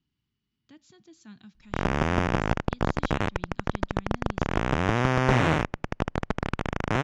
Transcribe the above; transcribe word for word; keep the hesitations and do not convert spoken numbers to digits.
That's not the sound of casual. It's the shattering of the journalism.